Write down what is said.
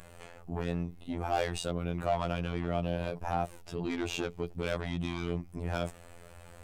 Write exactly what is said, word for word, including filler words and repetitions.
when you hire someone in common, I know you're on a path to leadership with whatever you do. You have